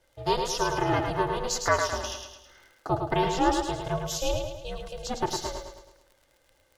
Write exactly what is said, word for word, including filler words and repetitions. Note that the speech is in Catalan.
Ells són relativament escassos, compresos entre un cinc i un quinze per cent.